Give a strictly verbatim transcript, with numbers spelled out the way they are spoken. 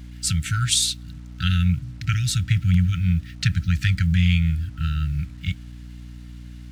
some firsts, um, but also people you wouldn't typically think of being um,